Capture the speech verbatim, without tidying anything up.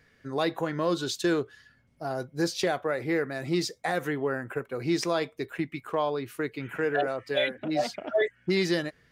And Litecoin Moses too. Uh, this chap right here, man, he's everywhere in crypto. He's like the creepy crawly freaking critter out there. He's he's in